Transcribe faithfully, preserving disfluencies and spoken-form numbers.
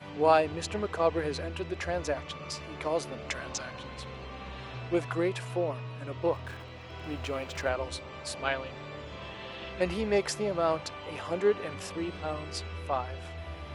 Why, Mister Macabre has entered the transactions, he calls them transactions, with great form in a book, rejoined Traddles, smiling, and he makes the amount a hundred and three pounds five.